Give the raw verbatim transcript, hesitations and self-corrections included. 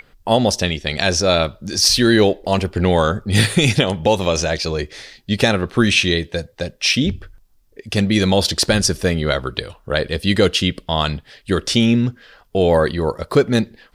almost anything. As a serial entrepreneur, you know, both of us actually, you kind of appreciate that that cheap can be the most expensive thing you ever do, right? If you go cheap on your team or your equipment